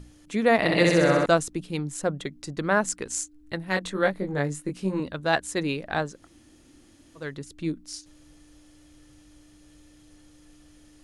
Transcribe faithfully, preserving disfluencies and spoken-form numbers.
Judah and Israel thus became subject to Damascus and had to recognize the king of that city as other disputes.